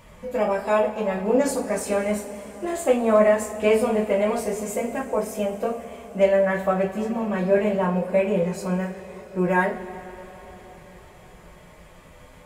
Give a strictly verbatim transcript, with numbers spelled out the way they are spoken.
Trabajar en algunas ocasiones las señoras, que es donde tenemos el sesenta por ciento del analfabetismo mayor en la mujer y en la zona rural,